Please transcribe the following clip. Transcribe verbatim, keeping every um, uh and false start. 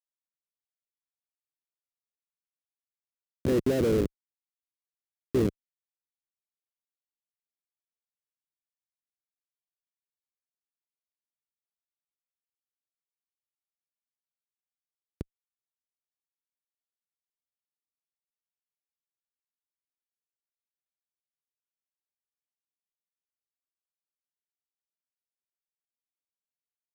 Sí, claro. Sí.